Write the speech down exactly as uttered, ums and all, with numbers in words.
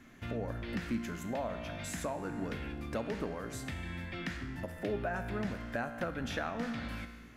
four, and features large, solid wood double doors, a full bathroom with bathtub and shower,